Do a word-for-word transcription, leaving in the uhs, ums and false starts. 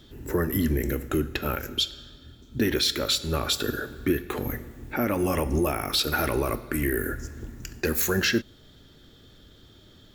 For an evening of good times. They discussed Nostr, Bitcoin, had a lot of laughs and had a lot of beer. Their friendship